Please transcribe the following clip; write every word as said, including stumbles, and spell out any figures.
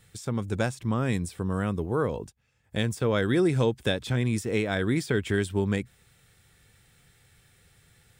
some of the best minds from around the world. And so I really hope that Chinese A I researchers will make